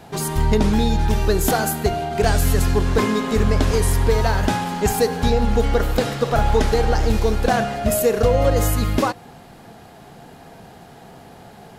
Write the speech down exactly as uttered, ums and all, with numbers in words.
En mí tú pensaste, gracias por permitirme esperar ese tiempo perfecto para poderla encontrar. Mis errores y fallas